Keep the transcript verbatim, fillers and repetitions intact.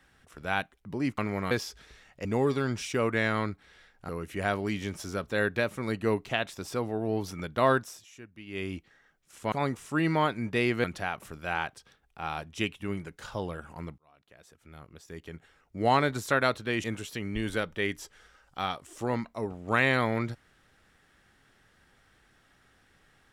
for that. I believe on one on this, a Northern Showdown. So if you have allegiances up there, definitely go catch the Silver Wolves and the Darts. Should be a fun. Calling Fremont and David on tap for that. Uh, Jake doing the color on the broadcast, if I'm not mistaken. Wanted to start out today's interesting news updates uh, from around